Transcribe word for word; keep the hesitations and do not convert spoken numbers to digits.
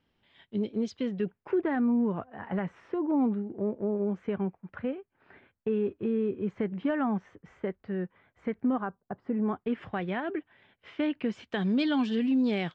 Une une espèce de coup d'amour à la seconde où on on on s'est rencontrés et et et cette violence, cette, heu, cette mort ab absolument effroyable fait que c'est un mélange de lumière